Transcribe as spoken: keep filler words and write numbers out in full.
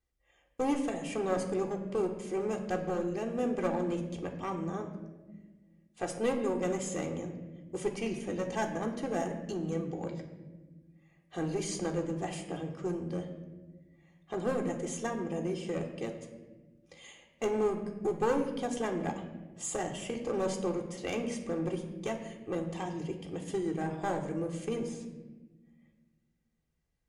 Ungefär som när han skulle hoppa upp för att möta bollen med en bra nick med pannan. Fast nu låg han i sängen och för tillfället hade han tyvärr ingen boll. Han lyssnade det värsta han kunde. Han hörde att det slamrade i köket. En mugg och boll kan slamra, särskilt om de står och trängs på en bricka med en tallrik med fyra havremuffins.